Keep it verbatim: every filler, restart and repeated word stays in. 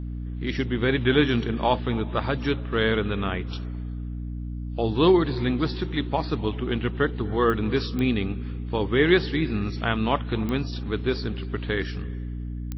he should be very diligent in offering the tahajjud prayer in the night. Although it is linguistically possible to interpret the word in this meaning, for various reasons I am not convinced with this interpretation.